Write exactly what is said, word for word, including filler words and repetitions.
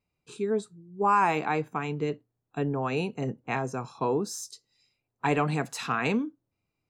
Here's why I find it annoying. And as a host, I don't have time